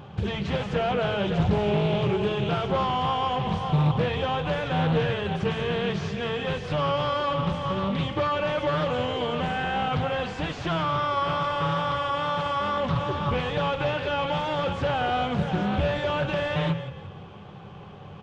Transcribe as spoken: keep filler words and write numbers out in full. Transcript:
دیگه ترک برده لبام به یاد لب تشنه تو میباره بارون ابر شام به یاد غماتم به یاد